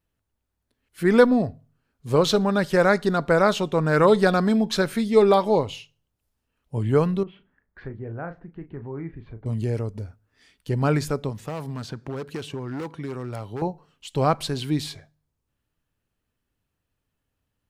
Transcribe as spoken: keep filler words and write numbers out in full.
«Φίλε μου, δώσε μου ένα χεράκι να περάσω το νερό για να μην μου ξεφύγει ο λαγός». Ο λιόντος ξεγελάστηκε και βοήθησε τον γέροντα και μάλιστα τον θαύμασε που έπιασε ολόκληρο λαγό στο άψε σβήσε.